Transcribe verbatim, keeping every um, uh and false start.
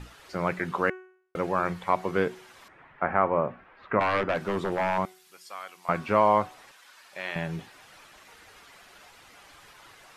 and like a gray that I wear on top of it. I have a scar that goes along the side of my jaw, and